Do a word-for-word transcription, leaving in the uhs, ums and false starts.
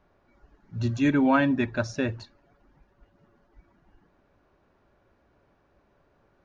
Did you rewind the cassette?